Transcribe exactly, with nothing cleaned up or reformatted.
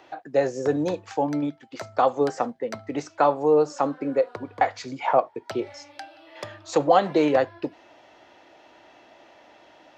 there's a need for me to discover something, to discover something that would actually help the kids. So one day I took